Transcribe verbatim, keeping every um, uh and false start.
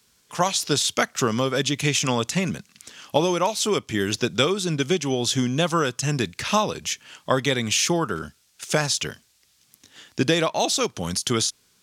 across the spectrum of educational attainment, although it also appears that those individuals who never attended college are getting shorter faster. The data also points to a